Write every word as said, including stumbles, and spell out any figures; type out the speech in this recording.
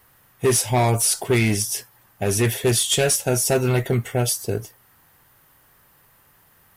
His heart squeezed, as if his chest had suddenly compressed it.